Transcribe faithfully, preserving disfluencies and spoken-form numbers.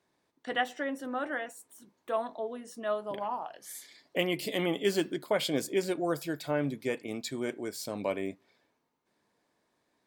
pedestrians and motorists don't always know the yeah. laws. And you can, I mean, is it, the question is, is it worth your time to get into it with somebody